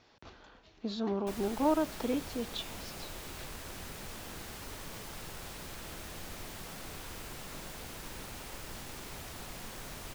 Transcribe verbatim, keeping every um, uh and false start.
изумрудный город третья часть.